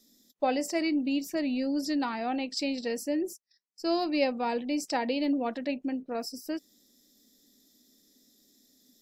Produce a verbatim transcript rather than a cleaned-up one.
polystyrene beads are used in ion exchange resins. So we have already studied in water treatment processes.